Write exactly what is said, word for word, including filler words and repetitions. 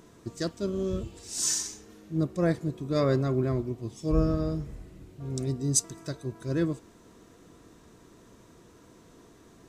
театър. Направихме тогава една голяма група от хора, един спектакъл Каре, в